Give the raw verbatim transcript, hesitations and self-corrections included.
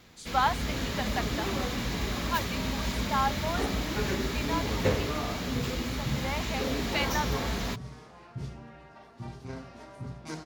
ਵਿਸ਼ਵਾਸ ਨਹੀਂ ਕਰ ਸਕਦਾ। ਤੁਹਾਡੇ ਕੋਲ ਸਟਾਰ ਵਾਰਸ ਬਿਨਾਂ ਸੰਗ੍ਰਹਿ ਹੈ ਪਹਿਲਾ ਦੋਸਤ।